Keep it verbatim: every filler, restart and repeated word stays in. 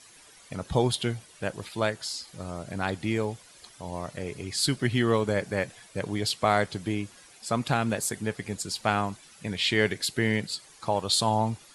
in a poster that reflects uh, an ideal or a, a superhero that, that, that we aspire to be. Sometimes that significance is found in a shared experience called a song.